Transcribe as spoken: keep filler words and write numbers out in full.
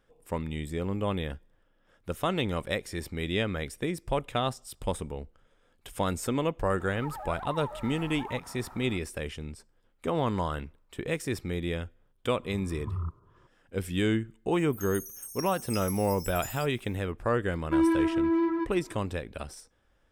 from New Zealand On Air. The funding of Access Media makes these podcasts possible. To find similar programs by other community access media stations, go online to access media dot n z. If you or your group would like to know more about how you can have a program on our station, please contact us.